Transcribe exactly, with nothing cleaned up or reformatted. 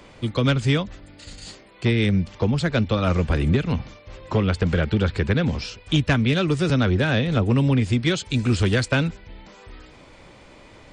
el comercio que cómo sacan toda la ropa de invierno con las temperaturas que tenemos. Y también las luces de Navidad, ¿eh? En algunos municipios incluso ya están